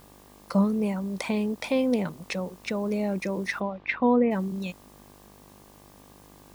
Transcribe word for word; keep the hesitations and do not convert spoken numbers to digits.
講你又唔聽，聽你又唔做，做你又做錯，錯你又唔認